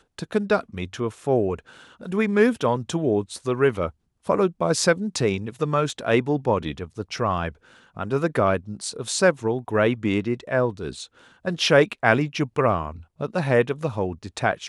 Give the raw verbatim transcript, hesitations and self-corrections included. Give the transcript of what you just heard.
to conduct me to a ford, and we moved on towards the river, followed by seventeen of the most able-bodied of the tribe, under the guidance of several grey-bearded elders, and Sheikh Ali Jubran at the head of the whole detachment.